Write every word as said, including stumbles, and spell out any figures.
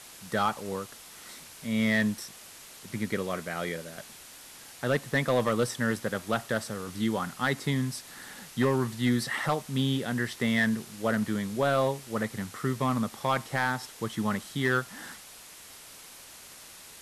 dot org, and I think you'll get a lot of value out of that. I'd like to thank all of our listeners that have left us a review on iTunes. Your reviews help me understand what I'm doing well, what I can improve on on the podcast, what you want to hear.